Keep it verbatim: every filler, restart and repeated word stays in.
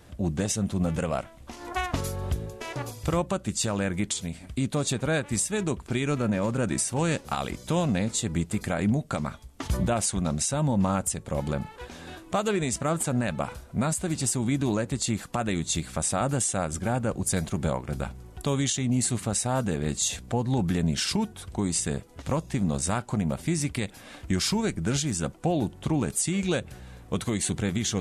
u desantu na Drvar. Propati će alergični i to će trajati sve dok priroda ne odradi svoje, ali to neće biti kraj mukama. Da su nam samo mace problem. Padavine iz pravca neba nastavit će se u vidu letećih padajućih fasada sa zgrada u centru Beograda. To više i nisu fasade, već podlubljeni šut koji se, protivno zakonima fizike, još uvek drži za polutrule cigle, od kojih su pre više